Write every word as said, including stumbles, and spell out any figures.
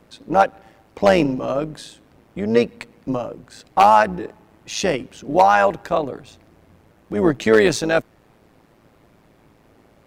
not plain mugs, unique mugs, odd shapes, wild colors. We were curious enough